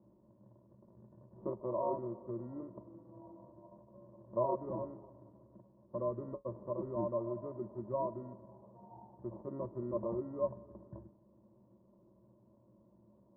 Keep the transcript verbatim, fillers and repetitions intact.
القرآن الكريم. رابعا الأدلة الشرعية على وجوب الحجاب في السنة النبوية.